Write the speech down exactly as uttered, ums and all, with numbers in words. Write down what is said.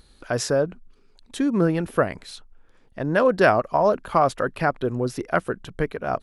I said. Two million francs. And no doubt all it cost our captain was the effort to pick it up.